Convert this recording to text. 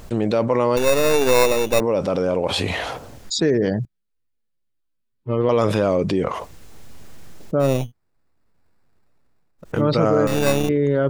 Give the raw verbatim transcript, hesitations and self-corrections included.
Mitad por la mañana y luego la mitad por la tarde, algo así. Sí. No es balanceado, tío. Claro. No vas a poder ir ahí a